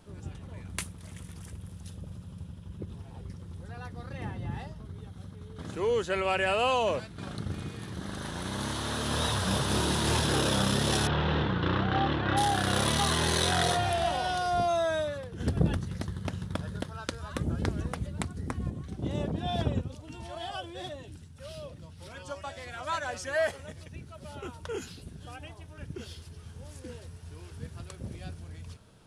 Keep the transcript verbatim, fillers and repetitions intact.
Suena la correa ya, ¿eh? Jesús, el variador. Para que grabarais, eh. Para